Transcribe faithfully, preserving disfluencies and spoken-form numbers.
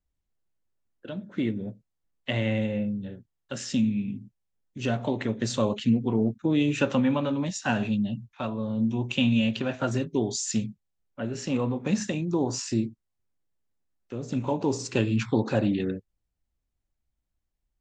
Tranquilo. É, assim, já coloquei o pessoal aqui no grupo e já estão me mandando mensagem, né? Falando quem é que vai fazer doce. Mas assim, eu não pensei em doce. Então, assim, qual doce que a gente colocaria?